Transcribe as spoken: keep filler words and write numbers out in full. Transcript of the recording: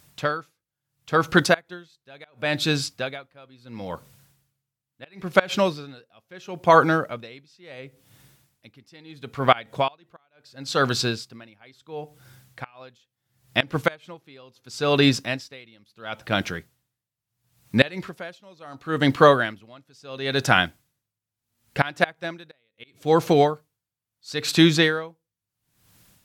turf, turf protectors, dugout benches, dugout cubbies, and more. Netting Professionals is an official partner of the A B C A and continues to provide quality products and services to many high school, college, and professional fields, facilities, and stadiums throughout the country. Netting Professionals are improving programs one facility at a time. Contact them today at eight four four, six two zero,